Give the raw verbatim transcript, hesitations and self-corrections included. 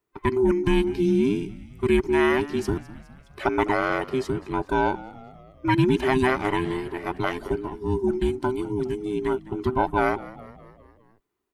เป็นหุ่นแดงที่เรียบง่ายที่สุดธรรมดาที่สุดแล้วก็ไม่ได้มีทายาอะไรเลยนะครับหลายคนบอกเออหุ่นแดงตอนนี้หุ่นอย่างนี้นะผมจะบอกว่า